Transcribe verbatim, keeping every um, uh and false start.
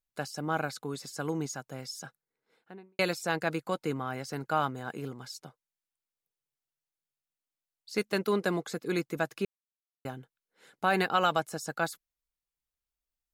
tässä marraskuisessa lumisateessa. Hänen mielessään kävi kotimaa ja sen kaamea ilmasto. Sitten tuntemukset ylittivät kirjan. Paine alavatsassa kasvoi.